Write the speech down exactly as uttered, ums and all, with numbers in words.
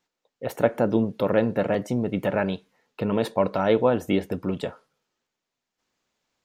Es tracta d'un torrent de règim mediterrani, que només porta aigua els dies de pluja.